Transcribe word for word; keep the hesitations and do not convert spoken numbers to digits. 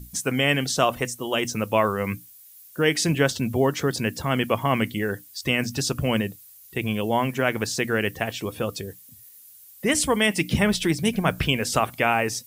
the man himself hits the lights in the barroom. Gregson, dressed in board shorts and a Tommy Bahama gear, stands disappointed, taking a long drag of a cigarette attached to a filter. This romantic chemistry is making my penis soft, guys.